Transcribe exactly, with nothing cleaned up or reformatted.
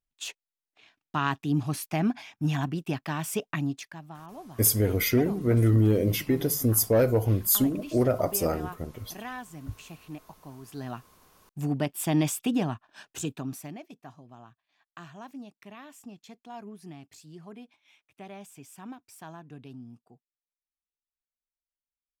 Pátým hostem měla být jakási Anička Válová. Es wäre schön, wenn du mir in spätestens zwei Wochen zu oder absagen könntest. Rázem všechny okouzlila. Vůbec se nestyděla, přitom se nevytahovala a hlavně krásně četla různé příhody, které si sama psala do deníku.